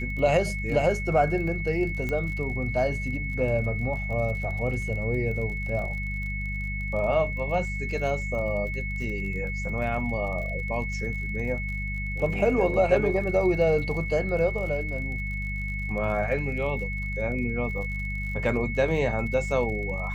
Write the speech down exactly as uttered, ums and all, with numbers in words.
لاحظت دي لاحظت بعدين ان انت ايه التزمت وكنت عايز تجيب مجموع في حوار الثانوية ده وبتاعه. فاه فبس كده يا اسطى، جبت في ثانوية عامة أربعة وتسعين في المية، طب حلو وكان والله، حلو قدامي جامد قوي ده. انت كنت علم رياضة ولا علم علوم؟ مع علم رياضة، كنت علم رياضة، فكان قدامي هندسة و